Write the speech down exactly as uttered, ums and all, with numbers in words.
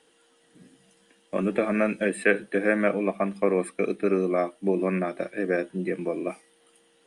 Ону таһынан өссө төһө эмэ улахан хоруоска ытырыылаах буолуон наада эбээт диэн буолла